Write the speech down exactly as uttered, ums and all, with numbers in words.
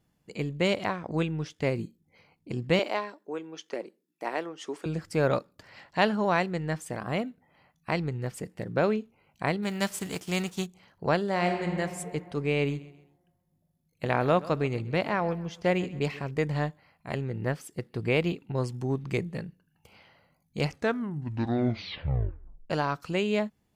البائع والمشتري. البائع والمشتري، تعالوا نشوف الاختيارات. هل هو علم النفس العام، علم النفس التربوي، علم النفس الإكلينيكي، ولا علم النفس التجاري؟ العلاقة بين البائع والمشتري بيحددها علم النفس التجاري. مظبوط جدا. يهتم بدراسة العقلية